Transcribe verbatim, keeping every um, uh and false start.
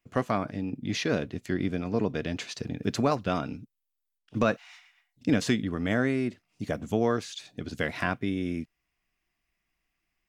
profile, and you should if you're even a little bit interested in it. It's well done. But, you know, so you were married, you got divorced, it was a very happy